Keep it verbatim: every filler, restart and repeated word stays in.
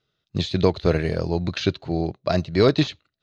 niște doctori l-au bâcșit cu antibiotici